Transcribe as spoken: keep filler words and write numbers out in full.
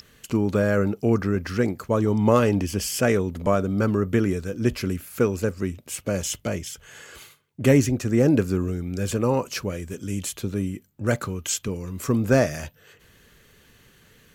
stool there and order a drink while your mind is assailed by the memorabilia that literally fills every spare space. Gazing to the end of the room, there's an archway that leads to the record store, and from there